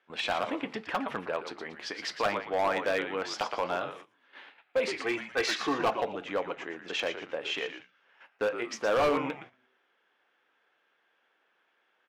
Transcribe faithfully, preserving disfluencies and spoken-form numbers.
the shadow. I think it did come from Delta Green because it explained why they were stuck on Earth. Basically, they screwed up on the geometry of the shape of their ship. That it's their own